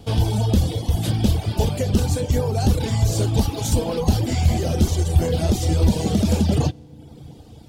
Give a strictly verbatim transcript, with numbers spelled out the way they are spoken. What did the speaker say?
Porque me enseñó la risa cuando solo había desesperación.